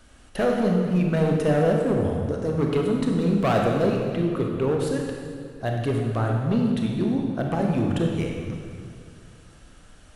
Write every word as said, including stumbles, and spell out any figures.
Tell him he may tell everyone that they were given to me by the late Duke of Dorset, and given by me to you, and by you to him.